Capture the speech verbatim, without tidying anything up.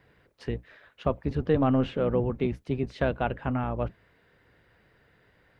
সবকিছুতেই মানুষ রোবোটিক্স, চিকিৎসা, কারখানা বা